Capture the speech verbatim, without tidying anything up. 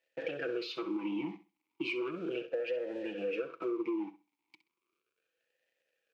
tinc amb més sort Maria i Joan li posa un videojoc a l'ordinador.